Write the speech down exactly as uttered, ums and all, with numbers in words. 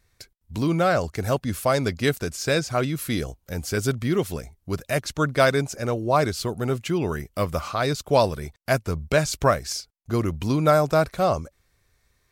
Blue Nile can help you find the gift that says how you feel and says it beautifully, with expert guidance and a wide assortment of jewelry of the highest quality at the best price. Go to Blue Nile dot com.